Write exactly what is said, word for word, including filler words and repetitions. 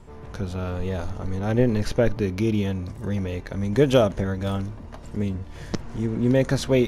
Cause uh, yeah, I mean, I didn't expect the Gideon remake. I mean, good job, Paragon. I mean, you you make us wait